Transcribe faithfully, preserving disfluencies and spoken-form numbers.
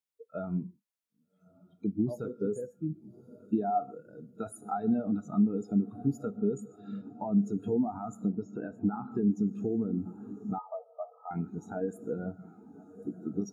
ähm, geboostert bist. Ja, das eine und das andere ist, wenn du geboostert bist und Symptome hast, dann bist du erst nach den Symptomen nachweisbar krank. Das heißt, äh, das